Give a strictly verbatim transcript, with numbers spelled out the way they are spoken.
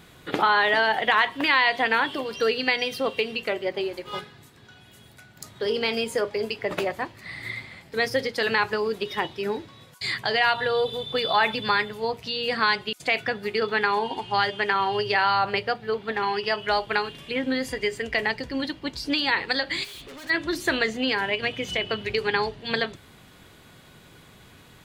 और रात में आया था ना तो तो ही मैंने इसे ओपन भी कर दिया था, ये देखो, तो ही मैंने इसे ओपन भी कर दिया था। तो मैं सोचा चलो मैं आप लोगों को दिखाती हूँ। अगर आप लोगों को कोई और डिमांड हो कि हाँ इस टाइप का वीडियो बनाओ, हॉल बनाओ या मेकअप लुक बनाओ या ब्लॉग बनाओ, तो प्लीज़ मुझे सजेशन करना, क्योंकि मुझे कुछ नहीं आ मतलब मुझे कुछ समझ नहीं आ रहा है कि मैं किस टाइप का वीडियो बनाऊँ। मतलब